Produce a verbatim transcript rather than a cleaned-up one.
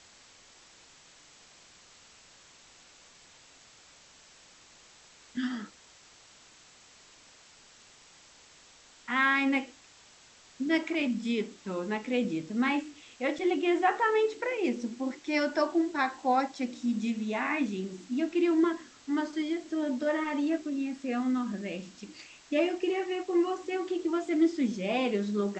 Ai, não, não acredito, não acredito. Mas eu te liguei exatamente para isso, porque eu tô com um pacote aqui de viagens e eu queria uma, uma sugestão. Eu adoraria conhecer o Nordeste. E aí eu queria ver com você o que que você me sugere, os lugares.